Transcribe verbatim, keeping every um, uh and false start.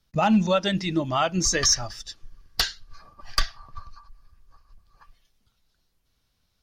Wann wurden die Nomaden sesshaft?